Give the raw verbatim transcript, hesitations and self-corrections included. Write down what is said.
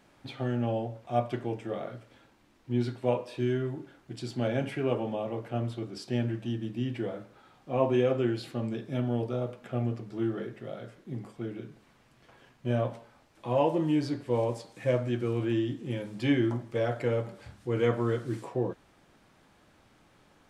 internal optical drive. Music Vault two, which is my entry-level model, comes with a standard D V D drive. All the others from the Emerald up come with a Blu-ray drive included. Now, all the Music Vaults have the ability and do back up whatever it records.